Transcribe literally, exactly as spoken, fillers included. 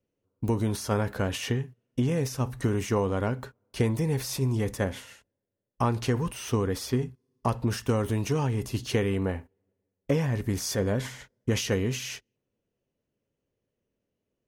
Bugün sana karşı iyi hesap görücü olarak kendi nefsin yeter. Ankebut suresi altmış dördüncü ayeti kerime. Eğer bilseler yaşayış